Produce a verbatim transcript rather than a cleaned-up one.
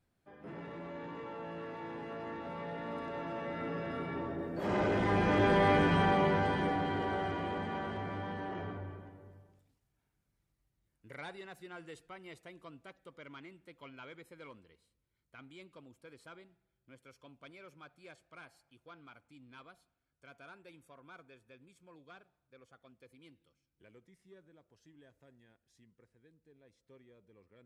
Radio Nacional de España está en contacto permanente con la B B C de Londres. También, como ustedes saben, nuestros compañeros Matías Prats y Juan Martín Navas tratarán de informar desde el mismo lugar de los acontecimientos. La noticia de la posible hazaña sin precedente en la historia de los grandes